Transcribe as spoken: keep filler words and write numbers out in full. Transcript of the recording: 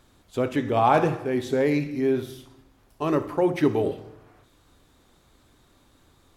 Such a God, they say, is unapproachable.